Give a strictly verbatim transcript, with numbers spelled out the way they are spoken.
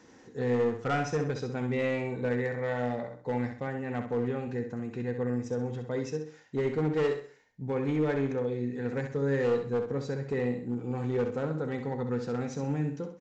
Eh, Francia empezó también la guerra con España, Napoleón, que también quería colonizar muchos países, y ahí como que Bolívar y, lo, y el resto de, de próceres que nos libertaron también como que aprovecharon ese momento